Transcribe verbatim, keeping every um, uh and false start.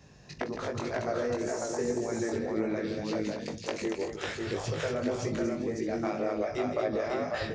Mokganni a re se lengwe le lengolo la ditletlebo, lekgotla la motse le ile la araba, empa le ha